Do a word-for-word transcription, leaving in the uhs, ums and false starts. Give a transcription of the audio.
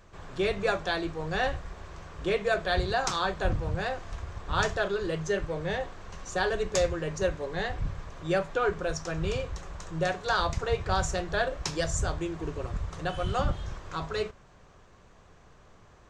Gateway of tally போங்க. Gateway of டேலியில் alter போங்க. ஆல்டரில் ledger போங்க. சேலரி பேயபிள் லெட்ஜர் போங்க. எஃப் டுவெல் ப்ரெஸ் பண்ணி இந்த இடத்துல அப்ளை காஸ்ட் சென்டர் எஸ் அப்படின்னு கொடுக்கணும். என்ன பண்ணணும்? அப்ளை